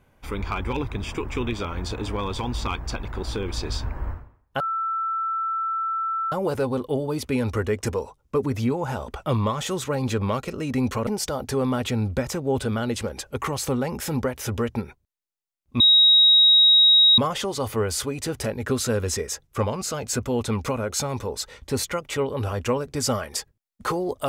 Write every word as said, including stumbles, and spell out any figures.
offering hydraulic and structural designs as well as on-site technical services. Our weather will always be unpredictable, but with your help, a Marshall's range of market-leading products can start to imagine better water management across the length and breadth of Britain. Marshall's offer a suite of technical services, from on-site support and product samples to structural and hydraulic designs. Call